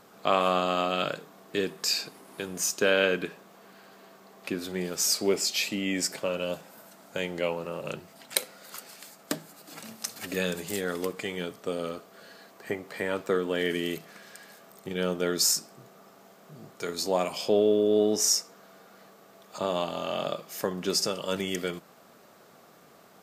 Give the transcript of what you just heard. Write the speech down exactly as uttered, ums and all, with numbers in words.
Uh, it instead gives me a Swiss cheese kind of thing going on. Again, here, looking at the Pink Panther lady, you know, there's there's a lot of holes uh, from just an uneven